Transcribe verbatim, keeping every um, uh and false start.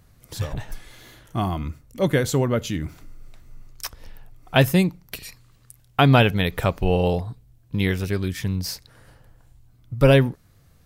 So, um, okay. So what about you? I think I might have made a couple New Year's resolutions, but I,